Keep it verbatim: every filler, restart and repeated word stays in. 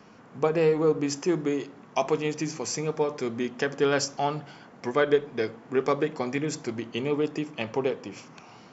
but there will be still be opportunities for Singapore to be capitalised on provided the republic continues to be innovative and productive